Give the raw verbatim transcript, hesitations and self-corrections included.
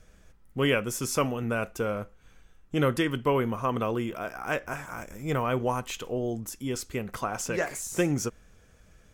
Well, yeah, this is someone that, uh, you know, David Bowie, Muhammad Ali. I, I, I, you know, I watched old E S P N Classic yes. things.